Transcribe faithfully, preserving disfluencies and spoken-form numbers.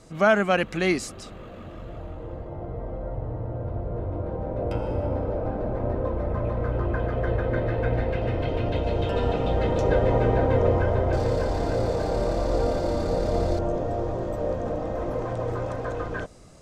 Very, very pleased.